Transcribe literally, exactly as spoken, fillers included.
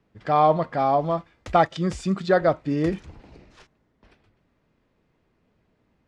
Calma, calma. Taquinho cinco de H P.